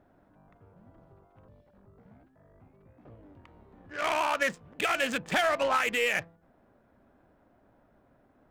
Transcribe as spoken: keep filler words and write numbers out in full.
Oh, this gun is a terrible idea!